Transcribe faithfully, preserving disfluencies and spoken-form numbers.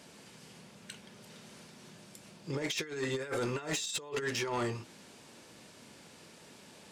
Make sure that you have a nice solder join.